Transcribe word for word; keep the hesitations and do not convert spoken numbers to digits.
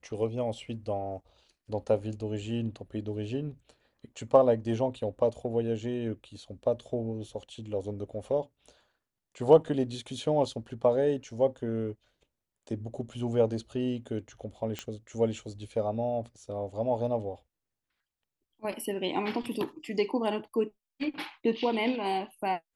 tu reviens ensuite dans, dans ta ville d'origine, ton pays d'origine, et que tu parles avec des gens qui n'ont pas trop voyagé, euh, qui sont pas trop sortis de leur zone de confort, tu vois que les discussions, elles sont plus pareilles, tu vois que tu es beaucoup plus ouvert d'esprit, que tu comprends les choses, tu vois les choses différemment, enfin, ça n'a vraiment rien à voir. Ouais, c'est vrai. En même temps, tu, tu découvres un autre côté de toi-même. euh, 'fin,